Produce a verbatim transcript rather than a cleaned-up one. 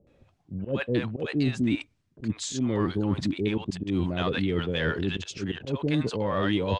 What what, what is the consumer going to be able to do now that you're there? Is it just trigger tokens, or are you also